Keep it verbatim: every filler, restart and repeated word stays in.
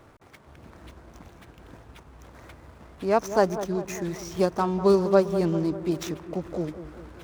Я в садике учусь, я там был военный печек куку.